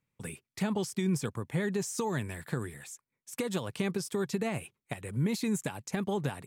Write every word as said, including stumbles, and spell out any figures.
Temple students are prepared to soar in their careers. Schedule a campus tour today at admissions dot temple dot